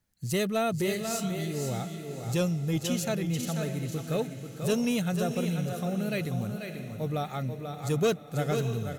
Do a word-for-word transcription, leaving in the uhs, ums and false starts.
जेब्ला बे सी ई अ आ जों नैथि सारिनि सामलायगिरिफोरखौ जोंनि हानजाफोरनि मोखाङावनो रायदोंमोन, अब्ला आं जोबोद रागा जोंदोंमोन।